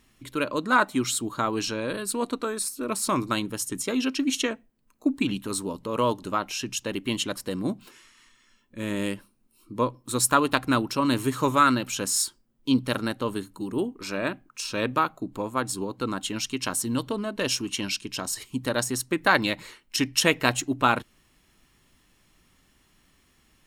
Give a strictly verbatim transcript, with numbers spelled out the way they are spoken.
które od lat już słuchały, że złoto to jest rozsądna inwestycja i rzeczywiście kupili to złoto rok, dwa, trzy, cztery, pięć lat temu, bo zostały tak nauczone, wychowane przez internetowych guru, że trzeba kupować złoto na ciężkie czasy. No to nadeszły ciężkie czasy i teraz jest pytanie, czy czekać uparcie